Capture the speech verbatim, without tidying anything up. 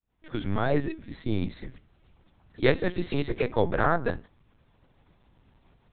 mais eficiência. E essa eficiência que é cobrada